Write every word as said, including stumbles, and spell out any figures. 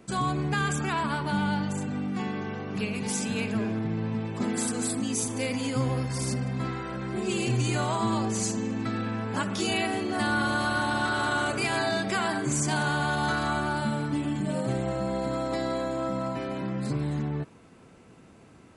Ondas bravas que el cielo con sus misterios y Dios a quien nadie alcanza.